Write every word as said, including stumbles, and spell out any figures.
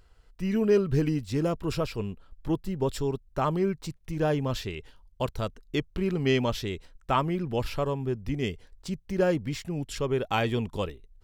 তিরুনেলভেলি জেলা প্রশাসন প্রতি বছর তামিল চিত্তিরাই মাসে অর্থাৎ এপ্রিল মে মাসে তামিল বর্ষারম্ভের দিনে চিত্তিরাই বিষ্ণু উৎসবের আয়োজন করে।